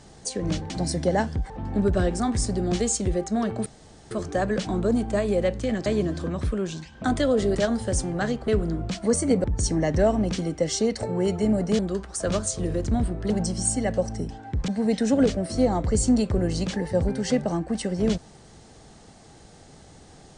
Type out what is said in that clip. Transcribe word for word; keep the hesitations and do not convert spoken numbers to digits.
Dans ce cas-là, on peut par exemple se demander si le vêtement est confortable, en bon état et adapté à notre taille et notre morphologie. Interroger au terme façon Marie Kondo ou non. Voici des bottes. Si on l'adore mais qu'il est taché, troué, démodé, dos pour savoir si le vêtement vous plaît ou difficile à porter. Vous pouvez toujours le confier à un pressing écologique, le faire retoucher par un couturier ou